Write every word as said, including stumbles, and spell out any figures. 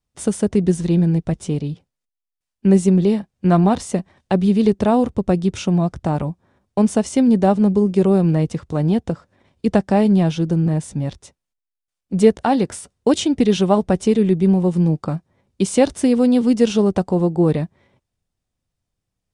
с этой безвременной потерей. На Земле, на Марсе объявили траур по погибшему Октару, он совсем недавно был героем на этих планетах, и такая неожиданная смерть. Дед Алекс очень переживал потерю любимого внука, и сердце его не выдержало такого горя,